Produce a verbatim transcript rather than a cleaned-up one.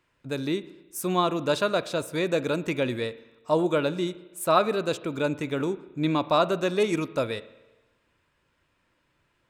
ದಲ್ಲಿ ಸುಮಾರು ದಶಲಕ್ಷ ಸ್ವೇದ ಗ್ರಂಥಿಗಳಿವೆ. ಅವುಗಳಲ್ಲಿ ಸಾವಿರದಷ್ಟು ಗ್ರಂಥಿಗಳು ನಿಮ್ಮ ಪಾದದಲ್ಲೇ ಇರುತ್ತವೆ.